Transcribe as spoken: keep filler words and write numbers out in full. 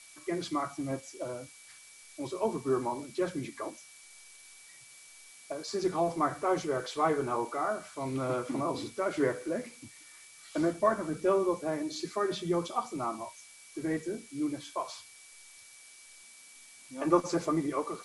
kennis maakte met uh, onze overbuurman, een jazzmuzikant. Uh, sinds ik half maart thuiswerk zwaaien we naar elkaar van, uh, van onze thuiswerkplek. En mijn partner vertelde dat hij een Sephardische Joodse achternaam had. Te weten, Nunes Vaz. Ja. En dat zijn familie ook